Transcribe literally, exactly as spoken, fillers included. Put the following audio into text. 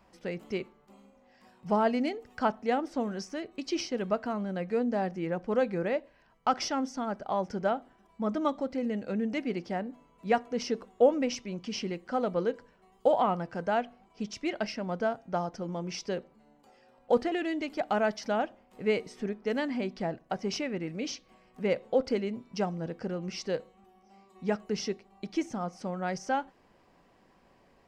etti. Valinin katliam sonrası İçişleri Bakanlığı'na gönderdiği rapora göre akşam saat altıda Madımak Oteli'nin önünde biriken yaklaşık on beş bin kişilik kalabalık o ana kadar hiçbir aşamada dağıtılmamıştı. Otel önündeki araçlar ve sürüklenen heykel ateşe verilmiş ve otelin camları kırılmıştı. Yaklaşık iki saat sonraysa